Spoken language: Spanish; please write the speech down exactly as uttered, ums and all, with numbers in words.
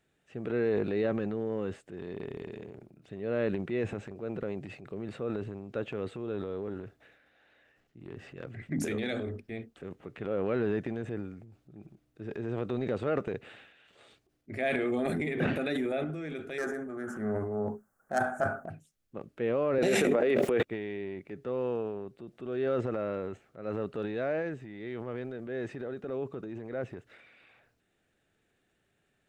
Siempre leía a menudo, este, señora de limpieza, se encuentra veinticinco mil soles en un tacho de basura y lo devuelve. Y yo decía, pero, Señora, ¿por qué? pero ¿por qué lo devuelves? Ahí tienes el... Esa esa fue tu única suerte. Claro, como que te están ayudando y lo estáis haciendo pésimo. Como... No, peor en ese país, pues que, que todo tú, tú lo llevas a las, a las autoridades y ellos más bien en vez de decir ahorita lo busco, te dicen gracias.